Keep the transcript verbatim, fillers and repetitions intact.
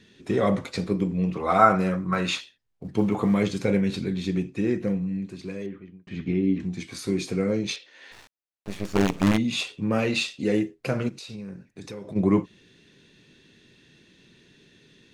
Tem, óbvio que tinha todo mundo lá, né? Mas o público é majoritariamente L G B T, então muitas lésbicas, muitos gays, muitas pessoas trans, muitas pessoas bis, mas. E aí também tinha. Eu tava com um grupo